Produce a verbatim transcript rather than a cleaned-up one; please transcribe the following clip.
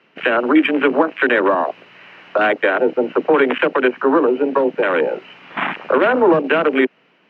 and regions of western Iran. Baghdad has been supporting separatist guerrillas in both areas. Iran will undoubtedly